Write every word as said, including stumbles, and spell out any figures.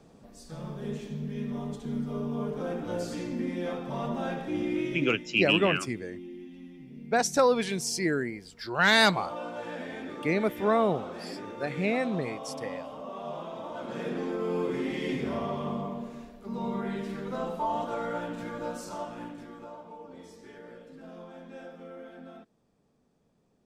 Salvation belongs to the Lord, thy blessing be upon thy people. We can go to T V. Yeah, we're going now. to T V. Best television series, drama, Game of Thrones, The Handmaid's Tale. Hallelujah. Glory to the Father, and to the Son, and to the Holy Spirit, now and ever and ever.